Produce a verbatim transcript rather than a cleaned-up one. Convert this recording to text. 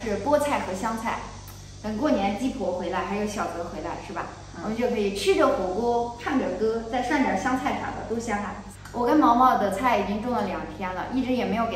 是菠菜和香菜。等过年鸡婆回来，还有小泽回来，是吧？嗯、我们就可以吃着火锅，唱着歌，再涮点香菜啥的，多香啊！我跟毛毛的菜已经种了两天了，一直也没有给。